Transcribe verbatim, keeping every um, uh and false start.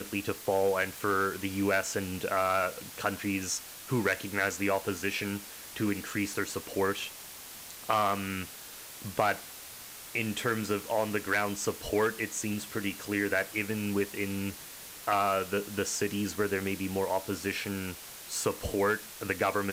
to fall, and for the U S and uh, countries who recognize the opposition to increase their support. Um, but in terms of on-the-ground support, it seems pretty clear that even within uh, the, the cities where there may be more opposition support, the government